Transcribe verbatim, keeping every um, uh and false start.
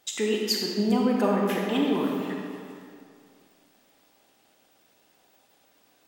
streets with no regard for anyone.